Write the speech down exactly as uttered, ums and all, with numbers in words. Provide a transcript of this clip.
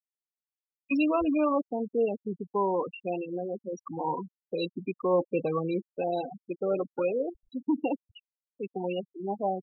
Pues igual veo bastante así tipo shonen, ¿no? Ya sabes, como el típico protagonista que todo lo puede. Y como ya, ya sabes,